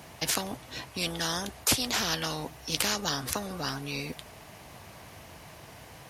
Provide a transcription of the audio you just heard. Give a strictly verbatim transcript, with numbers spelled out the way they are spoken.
大風，元朗天下路而家橫風橫雨